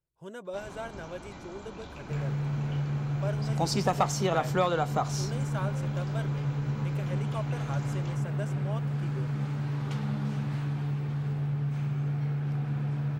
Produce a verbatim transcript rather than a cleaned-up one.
हुन ॿ हज़ार नव जी चूंड बि खटियल पर हुन consiste à farcir la fleur de la farce. उन्नीस साल सितंबर में हिकु हेलीकॉप्टर हादसे में संदसि मौत थी वई।